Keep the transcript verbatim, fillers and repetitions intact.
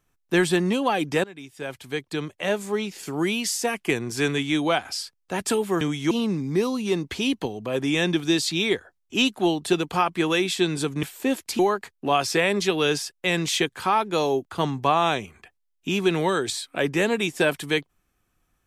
There's a new identity theft victim every three seconds in the U S That's over fifteen million people by the end of this year, equal to the populations of New York, Los Angeles, and Chicago combined. Even worse, identity theft victims